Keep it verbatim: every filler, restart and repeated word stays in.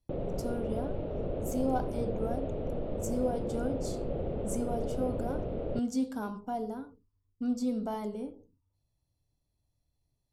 Victoria, Ziwa Edward, Ziwa George, Ziwa Choga, Mji Kampala, Mji Mbale,